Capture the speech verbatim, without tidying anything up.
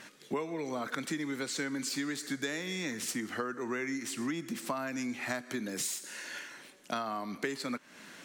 Well, we'll uh, continue with a sermon series today. As you've heard already, it's redefining happiness, um, based on a